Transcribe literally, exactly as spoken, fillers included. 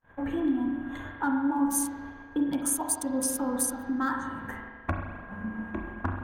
opinion, a most inexhaustible source of magic.